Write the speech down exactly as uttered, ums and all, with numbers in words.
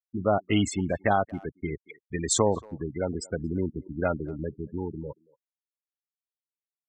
e i sindacati, perché delle sorti del grande stabilimento, il più grande del Mezzogiorno,